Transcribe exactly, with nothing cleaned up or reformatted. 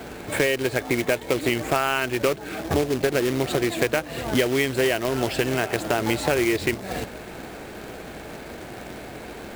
fet les activitats pels infants i tot, molt content, la gent molt satisfeta, i avui ens deia, no, el mossèn en aquesta missa, diguéssim,